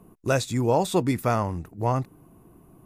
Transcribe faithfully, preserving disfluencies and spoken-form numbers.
lest you also be found wanting.